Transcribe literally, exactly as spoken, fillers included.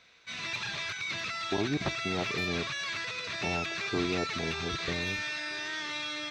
Will you pick me up in it at three at my hotel?